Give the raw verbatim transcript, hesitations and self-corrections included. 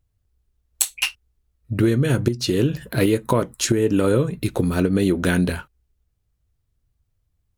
Dwe me abicel aye kot cwer loyo I kumalo me Uganda.